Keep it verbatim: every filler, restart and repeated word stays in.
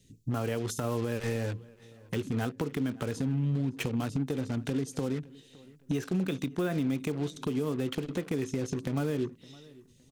Me habría gustado ver el final porque me parece mucho más interesante la historia y es como que el tipo de anime que busco yo. De hecho, ahorita que decías el tema del